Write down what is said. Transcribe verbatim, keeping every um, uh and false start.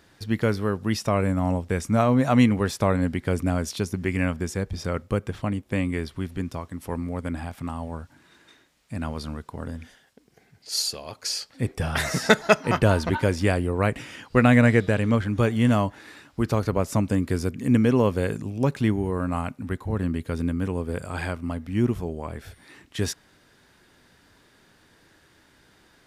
It's because we're restarting all of this. No, I mean, we're starting it because now it's just the beginning of this episode. But the funny thing is we've been talking for more than half an hour and I wasn't recording. Sucks. It does. It does because, yeah, you're right. We're not going to get that emotion. But, you know, we talked about something because in the middle of it, luckily we were not recording because in the middle of it, I have my beautiful wife just